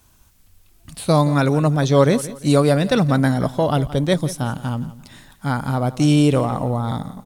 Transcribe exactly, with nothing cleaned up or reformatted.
son algunos mayores y obviamente los mandan a los, a los pendejos a, a, a, a batir o a, o, a,